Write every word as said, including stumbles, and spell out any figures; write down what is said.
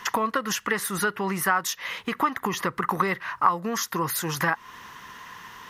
Conta dos preços atualizados e quanto custa percorrer alguns troços da